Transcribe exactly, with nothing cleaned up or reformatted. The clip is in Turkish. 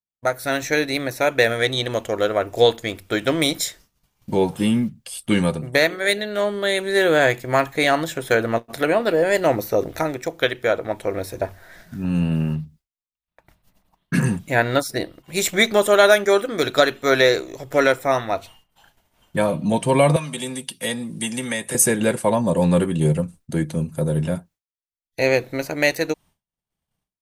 Bak sana şöyle diyeyim, mesela B M W'nin yeni motorları var. Goldwing. Duydun mu hiç? Goldwing duymadım. B M W'nin olmayabilir belki. Markayı yanlış mı söyledim hatırlamıyorum da B M W'nin olması lazım. Kanka çok garip bir motor mesela. Hmm. Yani nasıl diyeyim? Hiç büyük motorlardan gördün mü böyle garip böyle hoparlör falan var. Ya motorlardan bilindik en bildiğim M T serileri falan var. Onları biliyorum duyduğum kadarıyla. Evet mesela M T